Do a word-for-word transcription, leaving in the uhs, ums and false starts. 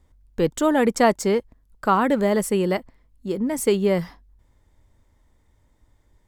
Petrol அடிச்சாச்சு, card வேலை செய்யல, என்ன செய்ய?